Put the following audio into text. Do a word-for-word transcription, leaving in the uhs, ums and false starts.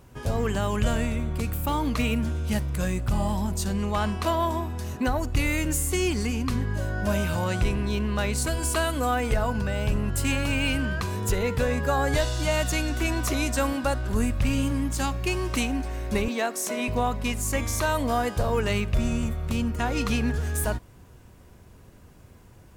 倒流淚極方便，一句歌循環播，藕斷絲連，為何仍然迷信相愛有明天？這句歌一夜靜聽，始終不會變作經典。你若試過結識相愛到離別，便體驗實